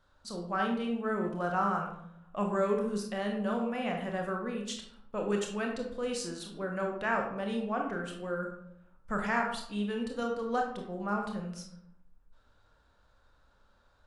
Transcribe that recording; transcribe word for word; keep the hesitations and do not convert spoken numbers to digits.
A winding road led on, a road whose end no man had ever reached, but which went to places where no doubt many wonders were, perhaps even to the Delectable Mountains.